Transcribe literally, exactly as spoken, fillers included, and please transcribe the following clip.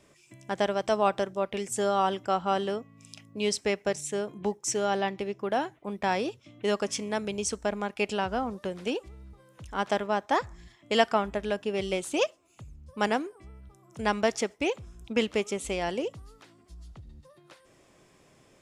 ఆ తర్వాత water bottles, alcohol, news papers, books అలాంటివి కూడా ఉంటాయి. ఇది ఒక చిన్న మినీ సూపర్ మార్కెట్ లాగా ఉంటుంది. ఆ తర్వాత ఇలా కౌంటర్లోకి వెళ్ళేసి మనం నంబర్ చెప్పి బిల్ పే చేసేయాలి.